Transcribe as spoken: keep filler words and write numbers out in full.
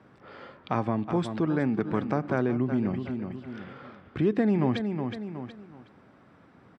Avamposturile îndepărtate ale lumii noi. Prietenii noștri